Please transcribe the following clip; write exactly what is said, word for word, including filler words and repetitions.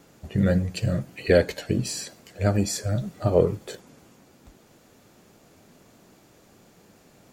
Du mannequin et actrice Larissa Marolt.